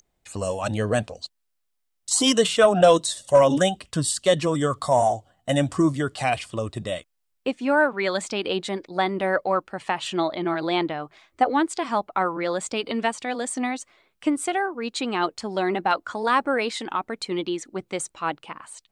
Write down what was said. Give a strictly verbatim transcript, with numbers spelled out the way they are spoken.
flow on your rentals. See the show notes for a link to schedule your call and improve your cash flow today. If you're a real estate agent, lender, or professional in Orlando that wants to help our real estate investor listeners, consider reaching out to learn about collaboration opportunities with this podcast.